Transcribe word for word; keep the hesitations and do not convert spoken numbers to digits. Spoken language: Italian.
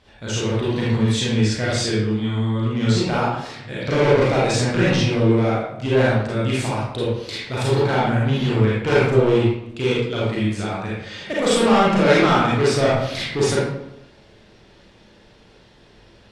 eh, soprattutto in condizioni di scarsa luminosità, eh, però le portate sempre in giro, allora diventa di fatto la fotocamera migliore per voi che la utilizzate. E questo mantra rimane, questa, questa